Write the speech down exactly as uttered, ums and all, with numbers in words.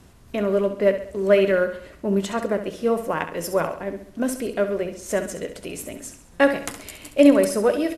in a little bit later when we talk about the heel flap as well. I must be overly sensitive to these things. Okay, anyway, so what you've